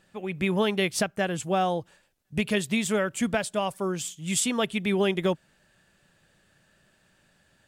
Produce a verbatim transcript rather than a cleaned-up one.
but we'd be willing to accept that as well because these are our two best offers. You seem like you'd be willing to go